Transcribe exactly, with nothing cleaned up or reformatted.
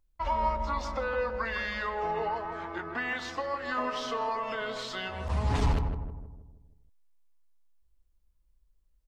So listen.